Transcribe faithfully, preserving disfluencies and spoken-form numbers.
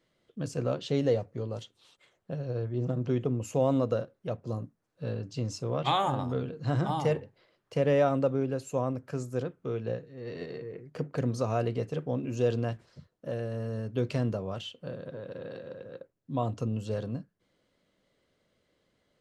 Mesela şeyle yapıyorlar. Ee, bilmem duydun mu? Soğanla da yapılan e, cinsi var. Yani Aa, böyle aa. ter, tereyağında böyle soğanı kızdırıp böyle e, kıpkırmızı hale getirip onun üzerine e, döken de var. E, mantının üzerine.